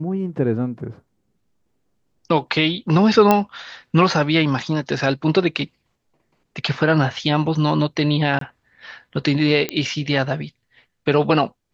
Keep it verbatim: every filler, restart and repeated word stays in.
muy interesantes. Ok, no, eso no, no lo sabía, imagínate, o sea, al punto de que, de que fueran así ambos, no, no tenía, no tenía esa idea, David. Pero bueno.